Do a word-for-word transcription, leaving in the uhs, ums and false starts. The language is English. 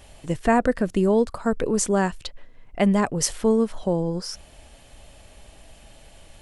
The fabric of the old carpet was left, and that was full of holes.